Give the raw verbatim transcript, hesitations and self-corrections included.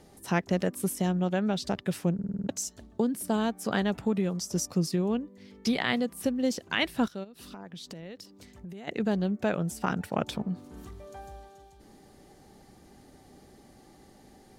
Tag, der letztes Jahr im November stattgefunden hat, und zwar zu einer Podiumsdiskussion, die eine ziemlich einfache Frage stellt: Wer übernimmt bei uns Verantwortung?